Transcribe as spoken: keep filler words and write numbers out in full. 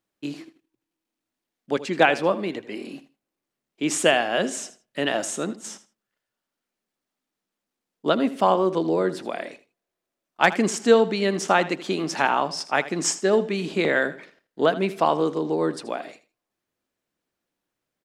what you guys want me to be. He says, in essence, let me follow the Lord's way. I can still be inside the king's house. I can still be here. Let me follow the Lord's way.